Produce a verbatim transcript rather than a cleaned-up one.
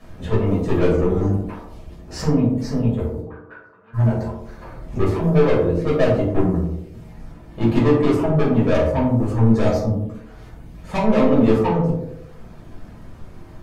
저는 이제 여러분 승리, 승리죠. 하나 더. 이게 성도가 세 가지 본능. 이 기독교 성도입니다. 성부, 성자, 성. 성령은 이제 성,